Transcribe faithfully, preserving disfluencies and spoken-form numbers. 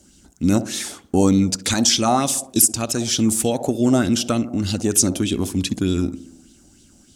Ne? Und Kein Schlaf ist tatsächlich schon vor Corona entstanden, hat jetzt natürlich aber vom Titel